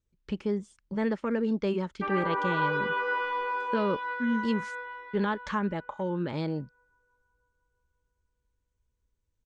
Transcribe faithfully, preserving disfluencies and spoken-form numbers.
because then the following day you have to do it again. So mm. if you not come back home and